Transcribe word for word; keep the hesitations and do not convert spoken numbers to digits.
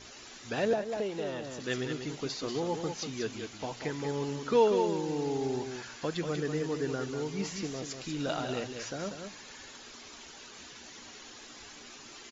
Bella trainers, benvenuti in questo nuovo consiglio di Pokémon Go! Oggi parleremo della nuovissima skill Alexa